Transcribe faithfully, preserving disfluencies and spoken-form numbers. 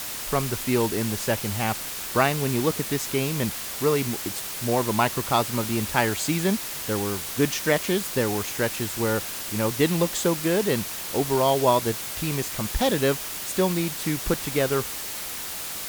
from the field in the second half. Brian, when you look at this game, and really it's more of a microcosm of the entire season, there were good stretches, there were stretches where, you know, didn't look so good, and overall, while the team is competitive, still need to put together